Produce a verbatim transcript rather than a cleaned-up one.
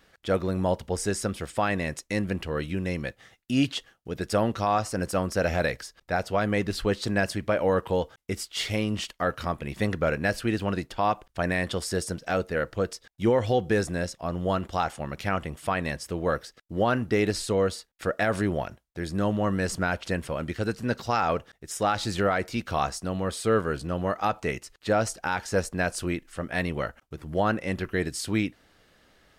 juggling multiple systems for finance, inventory, you name it, each with its own costs and its own set of headaches. That's why I made the switch to NetSuite by Oracle. It's changed our company. Think about it. NetSuite is one of the top financial systems out there. It puts your whole business on one platform, accounting, finance, the works, one data source for everyone. There's no more mismatched info. And because it's in the cloud, it slashes your I T costs. No more servers, no more updates. Just access NetSuite from anywhere with one integrated suite.